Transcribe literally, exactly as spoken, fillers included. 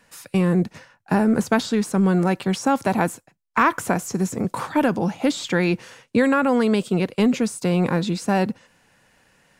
And um, especially with someone like yourself that has access to this incredible history, you're not only making it interesting, as you said,